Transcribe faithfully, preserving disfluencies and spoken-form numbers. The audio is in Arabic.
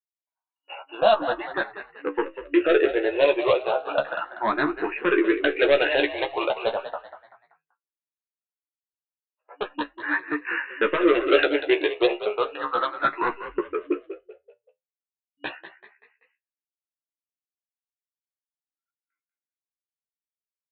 لا ما دي في فرق بين ان انا دلوقتي هاكل اكل وانام، وفي فرق بين اكل وانا خارج ناكل اكل جنبها. ده فرق بين بين البنت والراجل يبقى لابس اكل اصلا.